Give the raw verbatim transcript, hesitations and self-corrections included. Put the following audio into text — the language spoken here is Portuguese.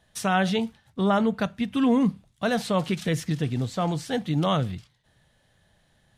passagem lá no capítulo um. Olha só o que está escrito aqui no Salmo cento e nove,